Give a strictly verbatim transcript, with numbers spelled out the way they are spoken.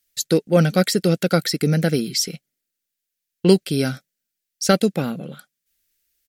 vuonna kaksituhattakaksikymmentäviisi. Lukija Satu Paavola.